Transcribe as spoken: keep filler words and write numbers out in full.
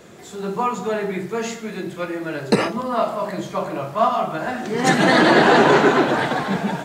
So the bird's going to be fish food in twenty minutes. I'm not that fucking struck in a bar, but eh? Yeah.